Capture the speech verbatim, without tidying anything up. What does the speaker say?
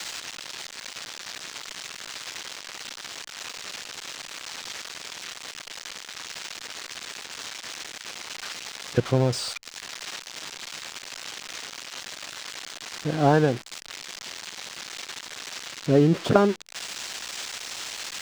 Yapamaz. E, aynen. Ya imkan